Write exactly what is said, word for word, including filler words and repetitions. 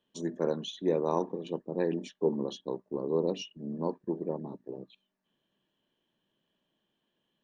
Els diferencia d'altres aparells com les calculadores no programables.